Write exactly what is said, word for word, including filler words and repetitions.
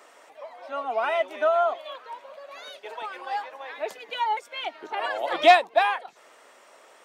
수영아 와야지 더. 열심히 뛰어 열심히. 잘하고 있어. Again, back.